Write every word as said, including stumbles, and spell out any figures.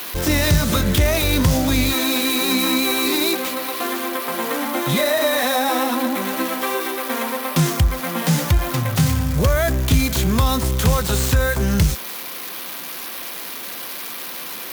Never game a week. Yeah. Work each month towards a certain